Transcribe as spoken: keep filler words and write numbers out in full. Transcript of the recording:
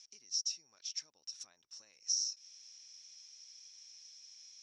It is too much trouble to find a place.